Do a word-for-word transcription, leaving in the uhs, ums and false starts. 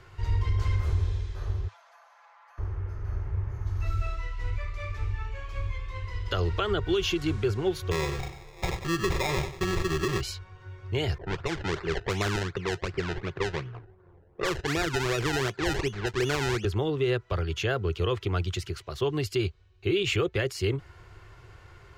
Толпа на площади безмолвствовала. Нет, в том смысле, что момент был покинут напряженным. Просто маги наложили на площадь заклинания безмолвия, паралича, блокировки магических способностей и еще пять-семь.